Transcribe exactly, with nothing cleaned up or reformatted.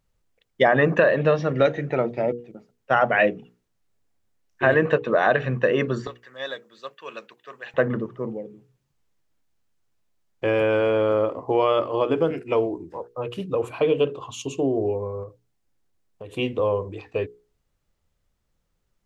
يعني انت انت مثلا دلوقتي انت لو تعبت مثلا تعب عادي، هل مم. انت بتبقى عارف انت ايه بالظبط مالك بالظبط، ولا الدكتور بيحتاج لدكتور برضه؟ آه هو غالبا لو اكيد لو في حاجه غير تخصصه، آه، اكيد اه بيحتاج.